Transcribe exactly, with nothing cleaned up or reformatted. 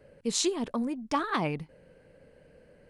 If she had only died!